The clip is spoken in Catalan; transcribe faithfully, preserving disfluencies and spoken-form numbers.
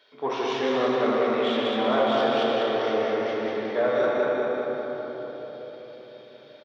Posició del termini assenyalat sense solució justificada.